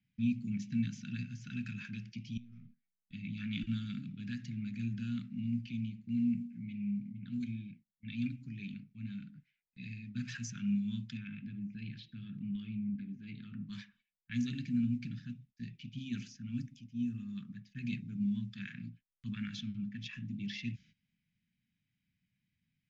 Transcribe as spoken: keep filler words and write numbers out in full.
ليك ومستني أسألك, أسألك على حاجات كتير. يعني أنا بدأت المجال ده ممكن يكون من من أول من أيام الكلية، وأنا ببحث عن مواقع، ده إزاي أشتغل أونلاين، ده إزاي أربح. عايز أقول لك إن أنا ممكن أخدت كتير سنوات كتيرة بتفاجئ بمواقع، طبعا عشان ما كانش حد بيرشد